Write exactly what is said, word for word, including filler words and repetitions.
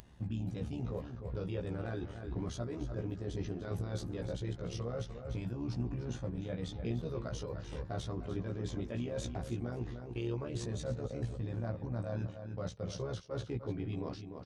vinte e cinco do día de Nadal. Como saben, permítense xuntanzas de ata seis persoas e dous núcleos familiares. En todo caso, as autoridades sanitarias afirman que o máis sensato é celebrar o Nadal coas persoas coas que convivimos.